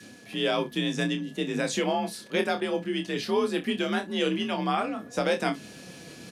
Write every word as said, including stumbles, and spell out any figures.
puis à obtenir des indemnités, des assurances, rétablir au plus vite les choses, et puis de maintenir une vie normale. Ça va être un